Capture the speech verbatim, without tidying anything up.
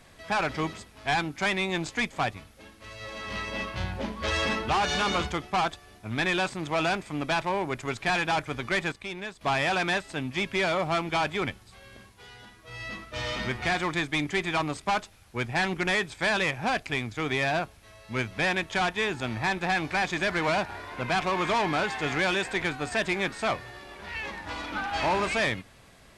paratroops, and training in street fighting. Large numbers took part, and many lessons were learnt from the battle, which was carried out with the greatest keenness by L M S and G P O Home Guard units, with casualties being treated on the spot, with hand grenades fairly hurtling through the air. With bayonet charges and hand-to-hand clashes everywhere, the battle was almost as realistic as the setting itself. All the same,